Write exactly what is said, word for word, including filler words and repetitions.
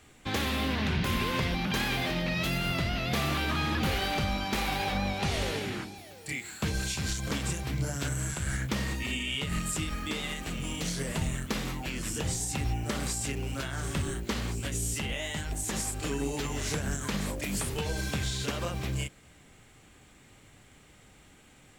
Ты хочешь быть одна, и я тебе не нужен, и за стена стена, на сердце стужа. Ты вспомнишь обо мне.